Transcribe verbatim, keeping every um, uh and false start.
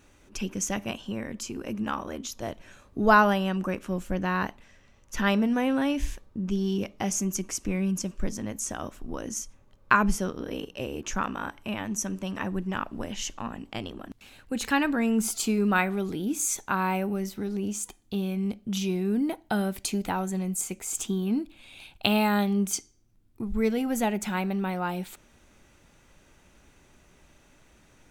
take a second here to acknowledge that while I am grateful for that time in my life, the Essence experience of prison itself was absolutely a trauma and something I would not wish on anyone. Which kind of brings to my release. I was released in June of two thousand sixteen and really was at a time in my life